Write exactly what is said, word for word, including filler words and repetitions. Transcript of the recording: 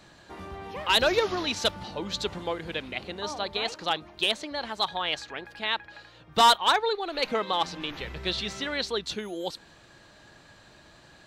I know you're really supposed to promote her to Mechanist, I guess, because I'm guessing that has a higher strength cap, but I really want to make her a Master Ninja, because she's seriously too awesome.